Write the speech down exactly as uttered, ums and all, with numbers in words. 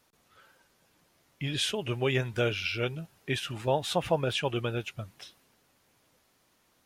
Ils sont de moyenne d'âge jeune et souvent sans formation de management.